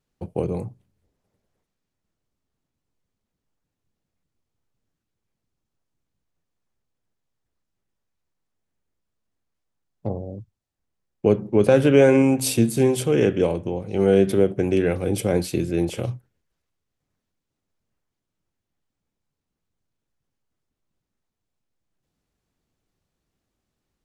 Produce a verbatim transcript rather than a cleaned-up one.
活动。哦，我我在这边骑自行车也比较多，因为这边本地人很喜欢骑自行车。